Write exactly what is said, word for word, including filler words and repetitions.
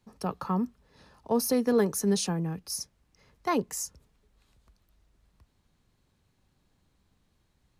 dot com or see the links in the show notes. Thanks.